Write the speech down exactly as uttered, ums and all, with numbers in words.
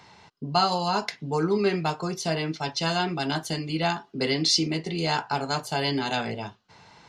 Baoak bolumen bakoitzaren fatxadan banatzen dira beren simetria ardatzaren arabera.